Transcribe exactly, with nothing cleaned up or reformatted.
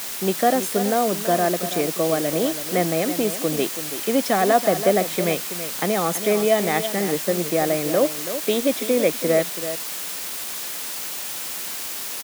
నికర సున్నా ఉద్గారాలకు చేరుకోవాలని నిర్ణయం తీసుకుంది. ఇది చాలా పెద్ద లక్ష్యమే అని ఆస్ట్రేలియా నేషనల్ విశ్వవిద్యాలయంలో పిహెచ్డి లెక్చరర్